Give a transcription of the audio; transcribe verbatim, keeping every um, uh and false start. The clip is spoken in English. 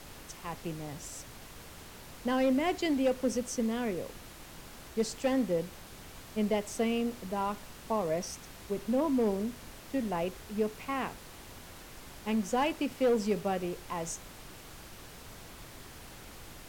It's happiness. Now imagine the opposite scenario. You're stranded in that same dark forest with no moon to light your path. Anxiety fills your body as